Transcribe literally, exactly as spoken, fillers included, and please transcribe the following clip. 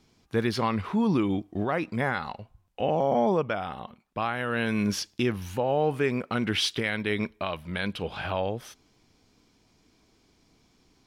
that is on Hulu right now, all about Byron's evolving understanding of mental health.